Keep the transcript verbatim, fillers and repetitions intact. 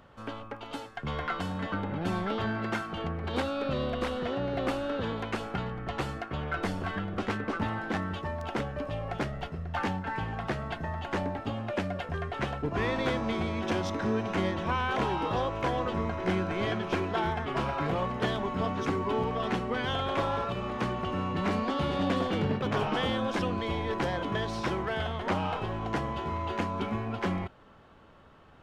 Well, Benny and me just couldn't get high. We were up on the roof near the end of July. We humped and we pumped as we rolled on the ground. Mm-hmm. But the man was so near that it messes around.